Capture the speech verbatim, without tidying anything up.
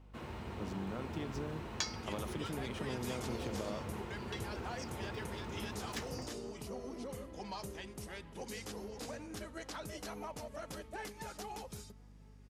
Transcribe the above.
אז מיננתי את זה, אבל אפילו שאני יש לנו עניין הזה שבא Come up and tread to me crew when lyrically I'm above everything you do.